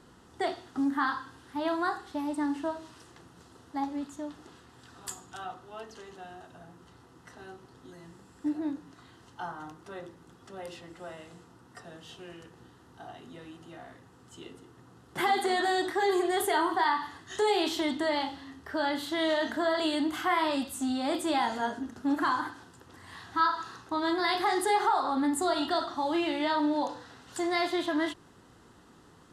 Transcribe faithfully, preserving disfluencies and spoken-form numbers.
对，嗯，好，还有吗？谁还想说？来 ，Rachel。哦，呃，我觉得呃，可怜，嗯哼，啊，对，对是对，可是呃，有一点儿结结。他觉得柯林的想法对是对，可是柯林太节俭了，很好。好，我们来看最后，我们做一个口语任务。现在是什么？